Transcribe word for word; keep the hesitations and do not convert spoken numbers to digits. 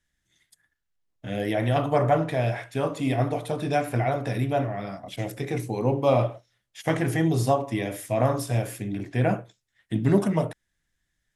آه، يعني اكبر بنك احتياطي عنده احتياطي ده في العالم تقريبا، ع- عشان افتكر في اوروبا، مش فاكر فين بالظبط، يا في فرنسا يا في انجلترا. البنوك